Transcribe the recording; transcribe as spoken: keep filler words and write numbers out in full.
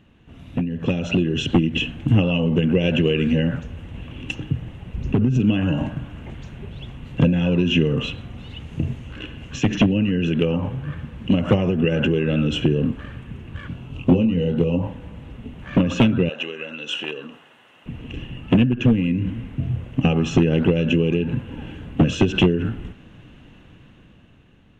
in your class leader speech how long we've been graduating here. But this is my home, and now it is yours. sixty-one years ago, my father graduated on this field. One year ago, my son graduated on this field. And in between, obviously I graduated, my sister